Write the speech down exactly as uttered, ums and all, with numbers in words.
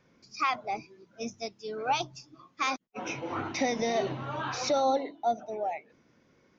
This tablet is the direct passage to the soul of the world.